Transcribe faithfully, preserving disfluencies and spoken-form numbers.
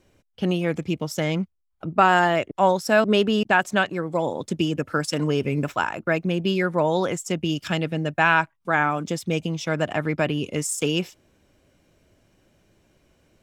can you hear the people saying? But also maybe that's not your role to be the person waving the flag, right? Maybe your role is to be kind of in the background, just making sure that everybody is safe.